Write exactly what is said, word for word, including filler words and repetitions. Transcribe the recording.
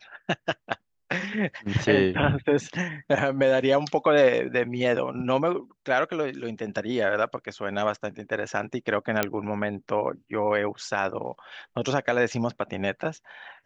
Sí, Entonces, eh, me daría un poco de, de miedo. No me, claro que lo, lo intentaría, ¿verdad? Porque suena bastante interesante y creo que en algún momento yo he usado, nosotros acá le decimos patinetas,